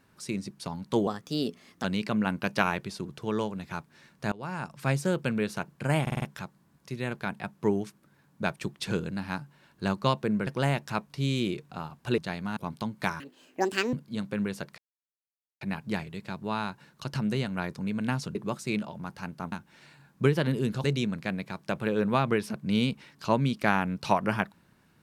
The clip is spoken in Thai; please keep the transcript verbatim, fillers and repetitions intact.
ซีนสิบสองตัวที่ตอนนี้กำลังกระจายไปสู่ทั่วโลกนะครับแต่ว่า Pfizer เป็นบริษัทแรกครับที่ได้รับการ approve แบบฉุกเฉินนะฮะแล้วก็เป็นบริษัทแรกครับที่ผลิตใจมากความต้องการรวมทั้งยังเป็นบริษัทขนาดใหญ่ด้วยครับว่าเขาทำได้อย่างไรตรงนี้มันน่าสนใจวัคซีนออกมาทันตามบริษัทอื่นๆเขาได้ดีเหมือนกันนะครับแต่เผอิญว่าบริษัทนี้เขามีการถอดรหัส